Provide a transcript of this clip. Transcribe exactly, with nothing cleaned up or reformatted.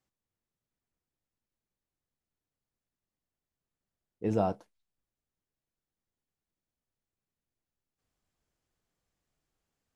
Exato.